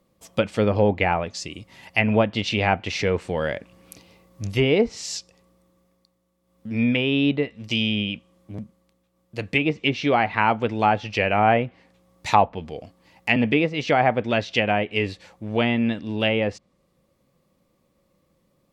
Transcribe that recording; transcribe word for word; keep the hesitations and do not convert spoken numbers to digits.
but for the whole galaxy. And what did she have to show for it? This made the the biggest issue I have with Last Jedi palpable. And the biggest issue I have with Last Jedi is when Leia